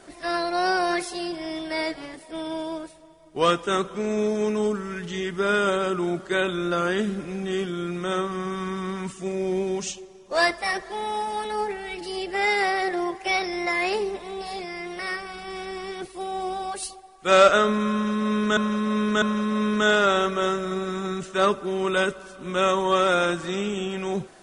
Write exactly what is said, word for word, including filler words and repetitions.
فراش المبثوث وتكون الجبال كالعهن المنفوش وتكون الجبال كالعهن المنفوش فأما من ثقلت موازينه